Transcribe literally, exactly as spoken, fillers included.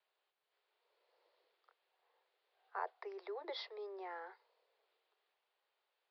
А ты любишь меня?